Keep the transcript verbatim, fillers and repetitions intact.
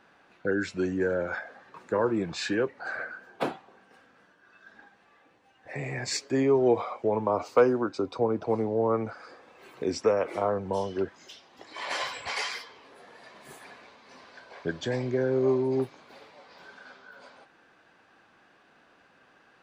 There's the uh, Guardian ship. And still one of my favorites of twenty twenty-one is that Ironmonger. The Django.